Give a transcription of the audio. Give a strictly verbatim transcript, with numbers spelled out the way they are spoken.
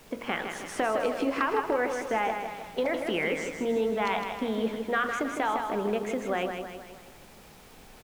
Depends. So if you have a horse that interferes, meaning that he knocks himself and he nicks his leg,